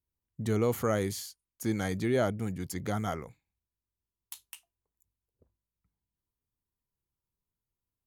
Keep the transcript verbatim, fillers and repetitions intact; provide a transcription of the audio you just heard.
Jollof rice ti Nàìjíríà dùn ju ti Ghana lọ.